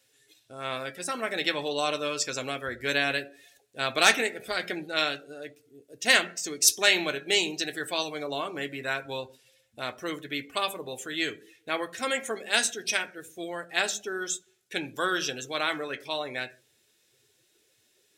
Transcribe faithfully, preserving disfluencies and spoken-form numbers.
because uh, I'm not going to give a whole lot of those because I'm not very good at it. Uh, but I can, I can uh, attempt to explain what it means, and if you're following along, maybe that will uh, prove to be profitable for you. Now, we're coming from Esther chapter four. Esther's conversion is what I'm really calling that.